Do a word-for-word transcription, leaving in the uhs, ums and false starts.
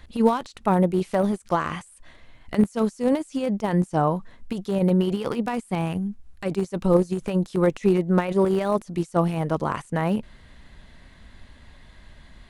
He watched Barnaby fill his glass, and so soon as he had done so, began immediately by saying, "I do suppose you think you were treated mightily ill to be so handled last night?"